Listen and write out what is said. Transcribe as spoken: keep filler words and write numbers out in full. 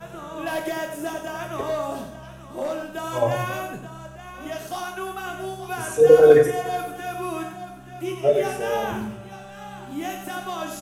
لگت زدن و هل دادن یه خانومم اون وردم گرفته بود دیدی یا نه یه تماش